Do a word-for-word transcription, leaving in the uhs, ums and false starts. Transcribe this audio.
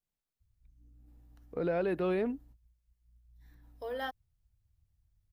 Hola, Ale, ¿todo bien? Hola,